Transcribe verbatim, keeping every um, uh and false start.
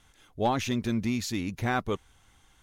Washington, D C capital.